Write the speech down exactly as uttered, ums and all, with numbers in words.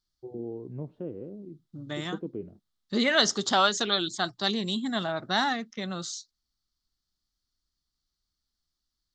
O no sé, ¿eh? ¿Tú qué Vea. te opinas? Yo no he escuchado eso, lo del salto alienígena, la verdad, es que nos